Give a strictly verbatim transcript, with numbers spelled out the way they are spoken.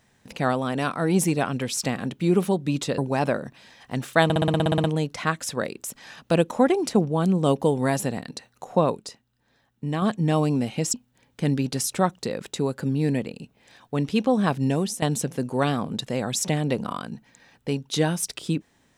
North Carolina are easy to understand, beautiful beaches, weather, and friendly tax rates. But according to one local resident, quote, not knowing the history can be destructive to a community. When people have no sense of the ground they are standing on, they just keep